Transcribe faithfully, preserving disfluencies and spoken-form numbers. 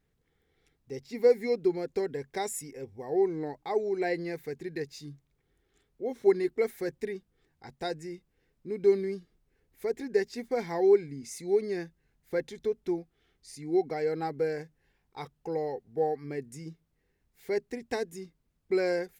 Detsiveviwo dometɔ ɖeka si eʋuawo lɔ̃ awu lae nye fetridetsi. Woƒonɛ kple fetri, atadi, nudoŋui. Fetridetsi ƒe hawo li siwo nye fetritoto si wogayɔna be aklɔbɔmedi, fetritadi kple